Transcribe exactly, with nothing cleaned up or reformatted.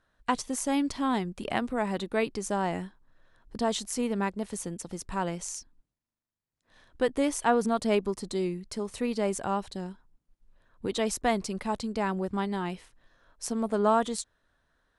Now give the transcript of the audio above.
At the same time, the emperor had a great desire that I should see the magnificence of his palace. But this I was not able to do till three days after, which I spent in cutting down with my knife some of the largest